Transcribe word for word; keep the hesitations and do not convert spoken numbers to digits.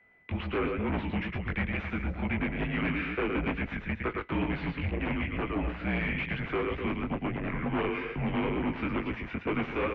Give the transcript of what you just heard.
Tu státního rozpočtu, kdy se důchody neměnily deficity takto vysoký měl být na konci čtyřicátých let, nebo paní Nerudová mluvila o roce dva tisíce padesát,